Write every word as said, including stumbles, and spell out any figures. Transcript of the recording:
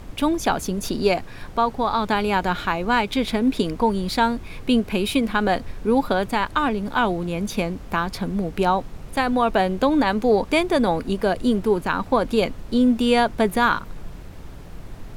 中小型企业，包括澳大利亚的海外制成品供应商，并培训他们如何在二零二五年前达成目标。在墨尔本东南部 Dandenong 一个印度杂货店 India Bazaar。